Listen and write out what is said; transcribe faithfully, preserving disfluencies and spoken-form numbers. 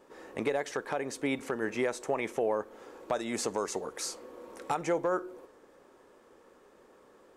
and get extra cutting speed from your G S twenty-four by the use of VersaWorks. I'm Joe Burt.